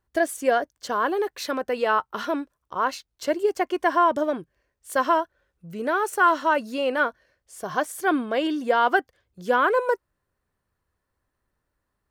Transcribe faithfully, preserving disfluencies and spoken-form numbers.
छात्रस्य चालनक्षमतया अहम् आश्चर्यचकितः अभवम्! सः विना साहाय्येन सहस्रं मैल् यावत् यानम् अचालयत्!